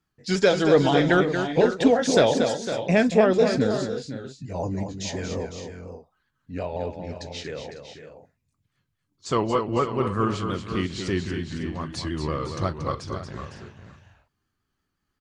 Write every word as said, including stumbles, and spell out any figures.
Just as a reminder, both to ourselves and to our listeners, y'all need to chill. Y'all need to chill. So what, what, what version of Cage Stage do you want to uh, talk about today?